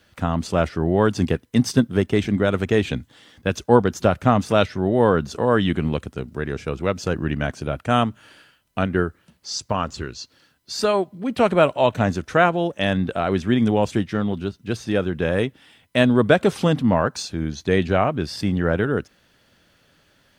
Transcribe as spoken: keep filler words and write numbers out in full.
com slash rewards and get instant vacation gratification. That's orbitz.com slash rewards. Or you can look at the radio show's website, rudy maxa dot com, under sponsors. So we talk about all kinds of travel, and I was reading the Wall Street Journal just, just the other day, and Rebecca Flint Marks, whose day job is senior editor at